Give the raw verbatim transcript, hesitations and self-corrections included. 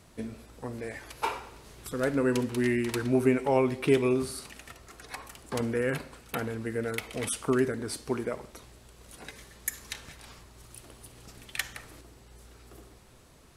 on there. So right now we're removing all the cables on there, and then we're gonna unscrew it and just pull it out.